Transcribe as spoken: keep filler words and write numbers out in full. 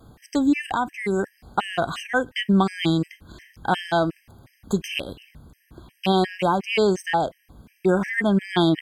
of you out there, uh, heart and mind, um, today. And the idea is that your heart and mind